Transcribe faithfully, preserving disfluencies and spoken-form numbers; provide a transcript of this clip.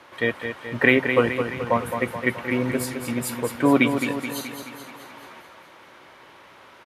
great political conflict between the cities for two reasons.